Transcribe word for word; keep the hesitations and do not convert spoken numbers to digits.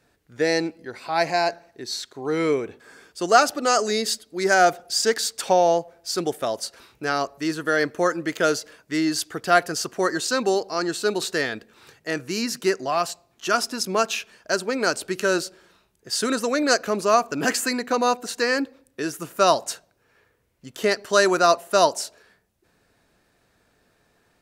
then your hi-hat is screwed. So last but not least, we have six tall cymbal felts. Now, these are very important because these protect and support your cymbal on your cymbal stand. And these get lost just as much as wing nuts because as soon as the wing nut comes off, the next thing to come off the stand is the felt. You can't play without felts.